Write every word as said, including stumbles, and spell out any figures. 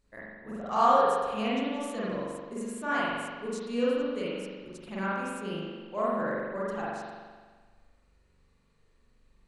with all its tangible symbols, is a science which deals with things which cannot be seen or heard or touched.